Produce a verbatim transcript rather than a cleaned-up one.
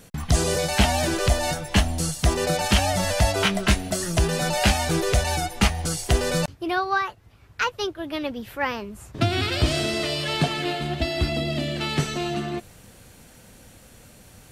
You know what? I think we're gonna be friends.